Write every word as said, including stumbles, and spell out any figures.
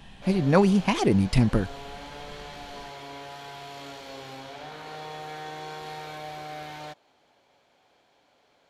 I didn't know he had any temper.